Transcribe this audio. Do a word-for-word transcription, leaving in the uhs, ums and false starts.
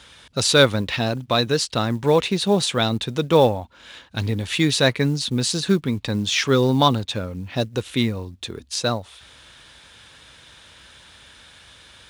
A servant had by this time brought his horse round to the door, and in a few seconds Missus Hoopington's shrill monotone had the field to itself.